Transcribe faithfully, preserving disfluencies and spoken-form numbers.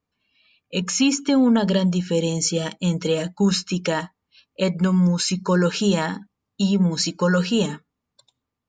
Existe una gran diferencia entre acústica, etnomusicología y musicología.